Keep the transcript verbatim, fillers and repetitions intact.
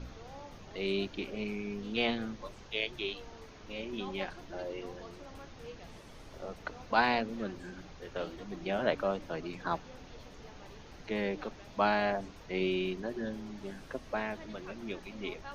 Thì ki nghe nghe cái gì? Nghe cái gì nha? Thời ờ, cấp ba của mình hả? Từ từ để mình nhớ lại coi thời đi học. Ok, cấp ba thì nói nên cấp ba của mình có nhiều kỷ niệm.